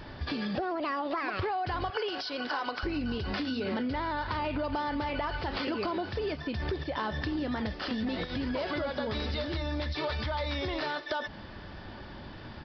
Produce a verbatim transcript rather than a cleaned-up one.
Bro, now what? My proud, I'm a bleaching, I'm a creamy gear. Man, nah, I rub on my doctor. Look how my face it, pretty, I feel, man, I see. Mixing every brother D J kill me throat dry. Me not stop.